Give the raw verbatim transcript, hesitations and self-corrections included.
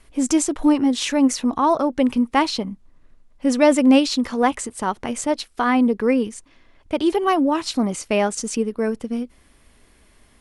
His disappointment shrinks from all open confession. His resignation collects itself by such fine degrees that even my watchfulness fails to see the growth of it.